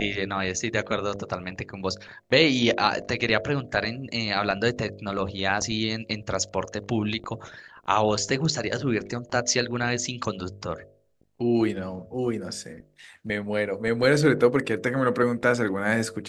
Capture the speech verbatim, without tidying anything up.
Sí, no, yo estoy de acuerdo totalmente con vos. Ve, y ah, te quería preguntar, en, eh, hablando de tecnología así en, en transporte público, ¿a vos te gustaría subirte a un taxi alguna vez sin conductor? Uy, no, uy, no sé. Me muero, me muero sobre todo porque ahorita que me lo preguntas, alguna vez escuché